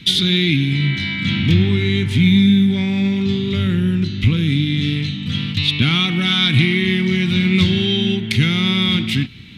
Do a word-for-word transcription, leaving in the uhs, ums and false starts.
Say, boy, if you want to learn to play, start right here with an old country.